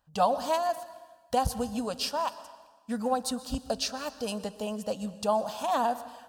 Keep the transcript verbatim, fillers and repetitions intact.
don't have, that's what you attract. You're going to keep attracting the things that you don't have